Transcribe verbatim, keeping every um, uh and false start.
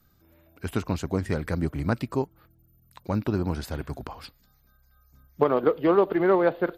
¿Esto es consecuencia del cambio climático? ¿Cuánto debemos de estar preocupados? Bueno, yo lo primero voy a hacer